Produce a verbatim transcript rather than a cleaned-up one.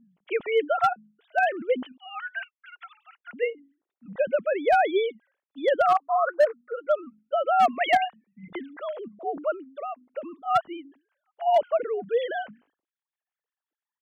किसी sandwich order जैसे पर्यायी यदा ऑर्डर कृतं तदा मया डिस्काउंट कूपन प्राप्तम् आसीत् ऑफर रूपेण